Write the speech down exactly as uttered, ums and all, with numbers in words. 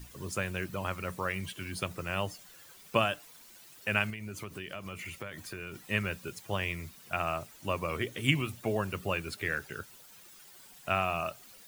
was saying they don't have enough range to do something else. But, and I mean this with the utmost respect to Emmett that's playing uh, Lobo. He, he was born to play this character. Uh,